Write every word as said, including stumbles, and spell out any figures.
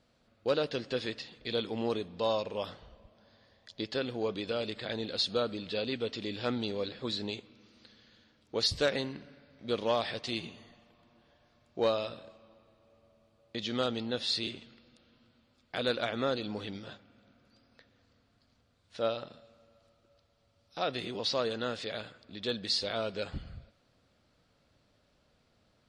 ولا تلتفت إلى الأمور الضارة لتلهو بذلك عن الأسباب الجالبة للهم والحزن، واستعن بالراحة وإجمام النفس على الأعمال المهمة. فهذه وصايا نافعة لجلب السعادة